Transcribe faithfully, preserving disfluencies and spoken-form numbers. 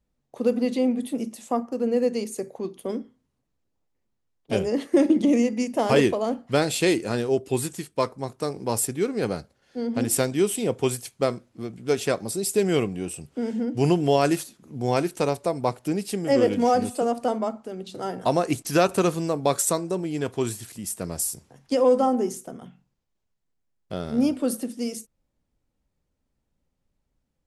Kurabileceğin bütün ittifakları neredeyse kurdun. Evet. Hani geriye bir tane Hayır. falan. Ben şey hani o pozitif bakmaktan bahsediyorum ya ben. Hı Hani hı. sen diyorsun ya pozitif ben böyle şey yapmasını istemiyorum diyorsun. Hı hı. Bunu muhalif muhalif taraftan baktığın için mi Evet, böyle muhalif düşünüyorsun? taraftan baktığım için aynen. Ama iktidar tarafından baksan da mı yine pozitifliği istemezsin? Ki oradan da istemem. Niye Ha. pozitifliği